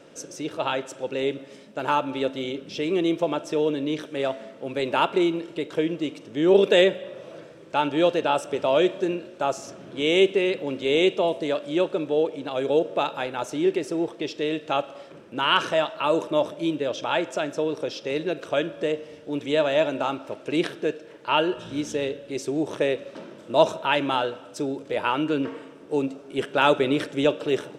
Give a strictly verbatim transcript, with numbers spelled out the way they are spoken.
Sicherheitsproblem. Dann haben wir die Schengen-Informationen nicht mehr. Und wenn Dublin gekündigt würde, dann würde das bedeuten, dass jede und jeder, der irgendwo in Europa ein Asylgesuch gestellt hat, nachher auch noch in der Schweiz ein solches stellen könnte. Und wir wären dann verpflichtet, all diese Gesuche noch einmal zu behandeln. Und ich glaube nicht wirklich,